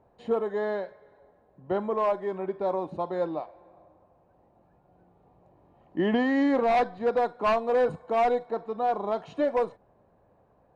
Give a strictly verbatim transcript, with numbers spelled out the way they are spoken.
ಅಧ್ಯಕ್ಷರಿಗೆ ಬೆಂಬಲವಾಗಿ ನಡೀತಾ ಇರೋ ಸಭೆಯಲ್ಲ. ಇಡೀ ರಾಜ್ಯದ ಕಾಂಗ್ರೆಸ್ ಕಾರ್ಯಕರ್ತನ ರಕ್ಷಣೆಗೋಸ್ಕರ